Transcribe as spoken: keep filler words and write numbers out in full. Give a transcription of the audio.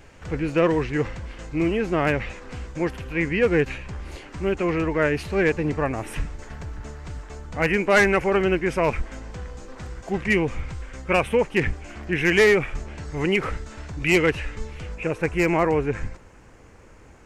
по бездорожью. Ну, не знаю. Может, кто-то и бегает. Но это уже другая история, это не про нас. Один парень на форуме написал: купил кроссовки и жалею в них бегать. Сейчас такие морозы.